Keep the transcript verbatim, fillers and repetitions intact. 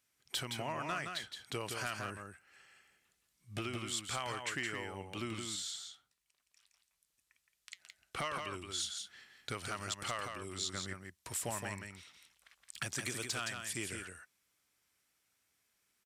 Tomorrow, Tomorrow night, night Dove, Dove Hammer, Hammer Blues, Blues Power, Power Trio, Trio Blues, Blues Power, Power Blues. Blues. Dove, Dove Hammer's, Hammer's Power, Power Blues is going to be performing, performing at the Give It Time Theater. Theater.